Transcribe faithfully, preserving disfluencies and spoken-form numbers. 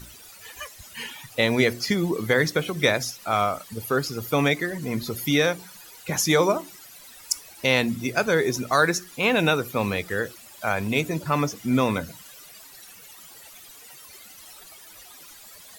And we have two very special guests. Uh, the first is a filmmaker named Sofia Cacciola. And the other is an artist and another filmmaker, uh, Nathan Thomas Milner.